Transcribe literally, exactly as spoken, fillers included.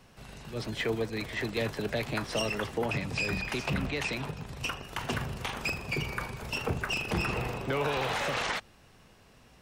Wasn't sure whether he should go to the backhand side or the forehand, so he's keeping him guessing. No.